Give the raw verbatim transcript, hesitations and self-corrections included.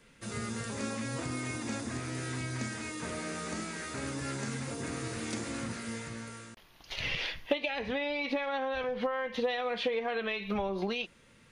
Hey guys, me, Today I'm going to show you how to make the most leak